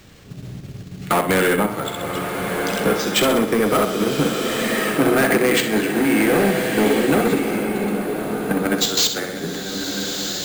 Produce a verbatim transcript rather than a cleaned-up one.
Not merely enough, I suppose. That's the charming thing about them, isn't it? When a machination is real, nobody knows it. And when it's suspected,